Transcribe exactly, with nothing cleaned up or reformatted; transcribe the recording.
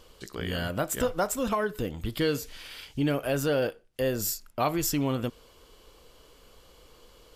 Yeah, and, that's yeah. the that's the hard thing because, you know, as a as obviously one of the